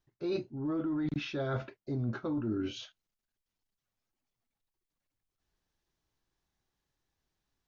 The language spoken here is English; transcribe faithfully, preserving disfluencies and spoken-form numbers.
eight rotary shaft encoders.